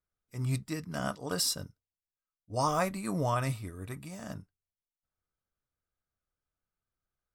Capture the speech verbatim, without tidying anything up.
and you did not listen. Why do you want to hear it again?